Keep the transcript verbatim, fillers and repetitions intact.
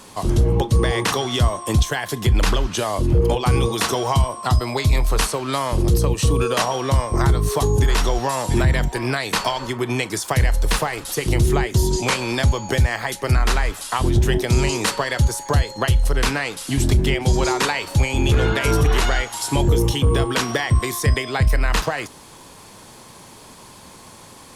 Uh, book bag, go yard, in traffic getting a blowjob. All I knew was go hard. I've been waiting for so long. I told Shooter to hold on. How the fuck did it go wrong? Night after night, argue with niggas, fight after fight, taking flights. We ain't never been that hype in our life. I was drinking lean, Sprite after Sprite, right for the night. Used to gamble with our life. We ain't need no days to get right. Smokers keep doubling back. They said they liking our price.